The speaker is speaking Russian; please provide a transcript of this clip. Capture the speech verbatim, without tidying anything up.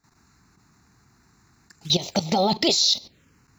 Я сказала, кыш!